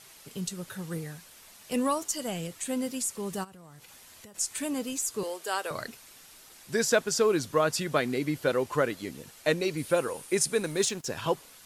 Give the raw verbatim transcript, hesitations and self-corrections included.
into a career. Enroll today at trinity school dot org. That's trinity school dot org. This episode is brought to you by Navy Federal Credit Union. At Navy Federal, it's been the mission to help